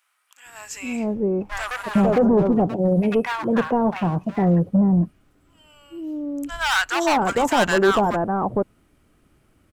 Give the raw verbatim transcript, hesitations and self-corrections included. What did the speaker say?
สิก็ดูที่แบบเออไม่ได้ไม่ได้ก้าวขาเข้าไปที่นั่นนั่นแหละเจ้าของบริษัทอะนะคน